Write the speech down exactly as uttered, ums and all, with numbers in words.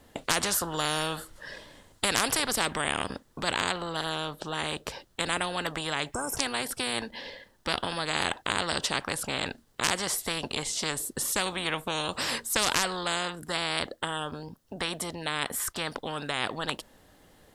I just love, and I'm tabletop brown, but I love, like, and I don't want to be like dark skin, light skin, but oh my God, I love chocolate skin. I just think it's just so beautiful. So I love that um, they did not skimp on that when it